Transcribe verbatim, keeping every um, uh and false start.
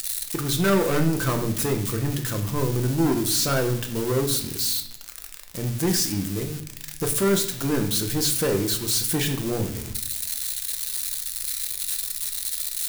It was no uncommon thing for him to come home in a mood of silent moroseness, and this evening the first glimpse of his face was sufficient warning.